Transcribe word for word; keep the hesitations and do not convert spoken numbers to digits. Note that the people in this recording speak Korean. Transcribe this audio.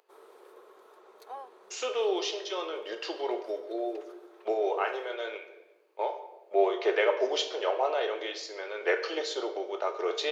어. 뉴스도 심지어는 유튜브로 보고 뭐 아니면은 어? 뭐 이렇게 내가 보고 싶은 영화나 이런 게 있으면은 넷플릭스로 보고 다 그러지.